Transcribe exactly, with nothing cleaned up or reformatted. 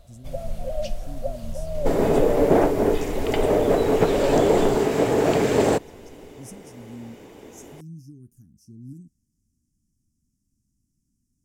Essentially, you change your accounts, your link